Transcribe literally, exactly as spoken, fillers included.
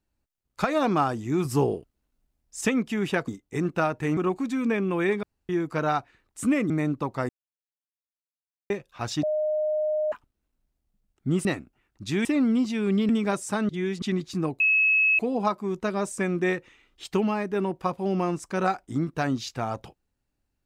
加山雄三。せんきゅうひゃくエンターテインろくじゅうねんの映画デビューから常にイベント会で走りにせんじゅうにじゅうにねんにがつさんじゅういちにちの紅白歌合戦で人前でのパフォーマンスから引退した後、